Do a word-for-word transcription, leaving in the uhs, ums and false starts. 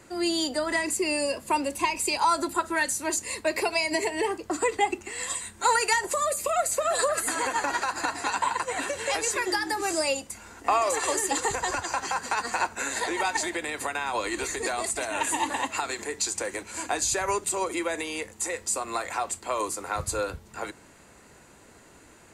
We go down to from the taxi. All the paparazzi were, were coming in and like, like, oh my god, pose, pose, pose. And we forgot that we're late. Oh. You've actually been here for an hour. You've just been downstairs having pictures taken. Has Cheryl taught you any tips on like how to pose and how to have?